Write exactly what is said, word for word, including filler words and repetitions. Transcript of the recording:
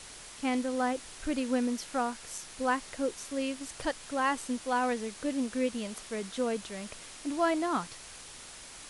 Candlelight, pretty women's frocks, black coat sleeves, cut glass and flowers are good ingredients for a joy drink, and why not?